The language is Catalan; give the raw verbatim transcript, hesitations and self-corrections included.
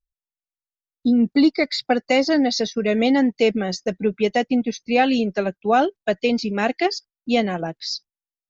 Implica expertesa en assessorament en temes de propietat industrial i intel·lectual, patents i marques, i anàlegs.